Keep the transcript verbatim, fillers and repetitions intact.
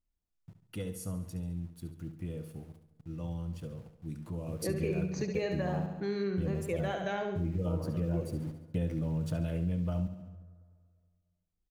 get something to prepare for lunch, or we go out together. Okay, together. Mm, okay, that that would we go out together to get lunch. And I remember